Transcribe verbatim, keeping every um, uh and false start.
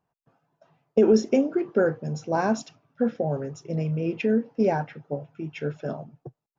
It was Ingrid Bergman's last performance in a major theatrical feature film.